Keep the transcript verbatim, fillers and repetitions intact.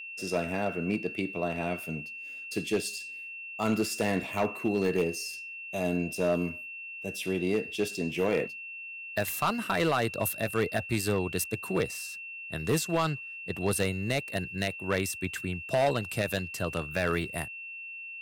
I have and meet the people I have, and to just understand how cool it is. And um, that's really it. Just enjoy it. A fun highlight of every episode is the quiz. And this one, it was a neck and neck race between Paul and Kevin till the very end.